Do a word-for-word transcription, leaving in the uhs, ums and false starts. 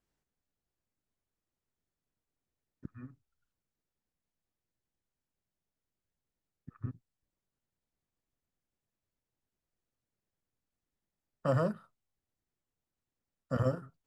Hı hı. Hı. Aha, aha.